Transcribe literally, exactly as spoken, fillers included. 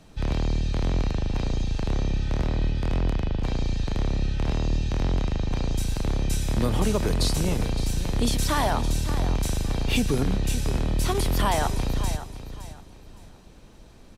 넌 허리가 몇이니? 이십사요. 힙은? 삼십사요.